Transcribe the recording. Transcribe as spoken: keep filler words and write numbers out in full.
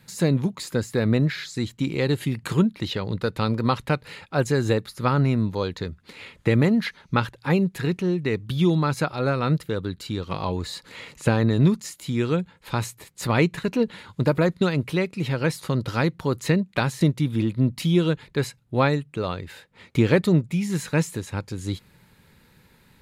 Sein Wuchs, dass der Mensch sich die Erde viel gründlicher untertan gemacht hat, als er selbst wahrnehmen wollte. Der Mensch macht ein Drittel der Biomasse aller Landwirbeltiere aus. Seine Nutztiere fast zwei Drittel und da bleibt nur ein kläglicher Rest von drei Prozent. Das sind die wilden Tiere, das Wildlife. Die Rettung dieses Restes hatte sich